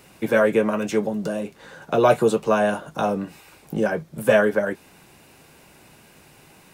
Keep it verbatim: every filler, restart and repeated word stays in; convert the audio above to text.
a very good manager one day. I like him as a player. Um, you know, very, very